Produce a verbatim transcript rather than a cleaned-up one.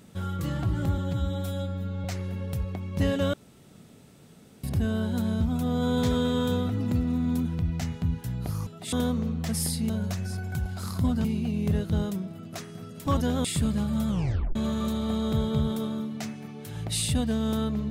دلم خوشم بسی از خودم گیر غم خودم شدم شدم